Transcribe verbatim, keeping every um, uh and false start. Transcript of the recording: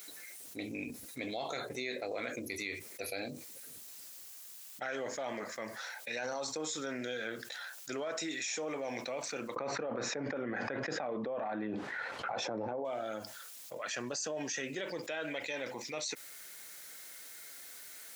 من من مواقع كتير او اماكن كتير. انت فاهم؟ ايوه فاهمك فاهم. يعني قصدي اقصد ان دلوقتي الشغل بقى متوفر بكثره، بس انت اللي محتاج تسعى وتدور عليه، عشان هو عشان بس هو مش هيجيلك وانت قاعد مكانك. وفي نفس